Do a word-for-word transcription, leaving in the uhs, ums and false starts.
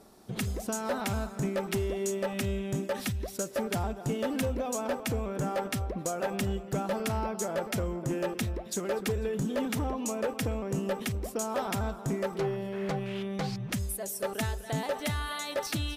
साथ गे ससुरा के लोगवा तोरा बड़ा निक लागत गे छोड़ दिल ही हमर तोई साथ गे ससुरा त जाय छी